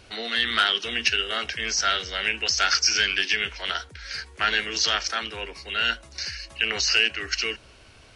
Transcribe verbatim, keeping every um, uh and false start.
تمام این مردمی که دارن تو این سرزمین با سختی زندگی میکنن. من امروز رفتم داروخونه یه نسخه دکتر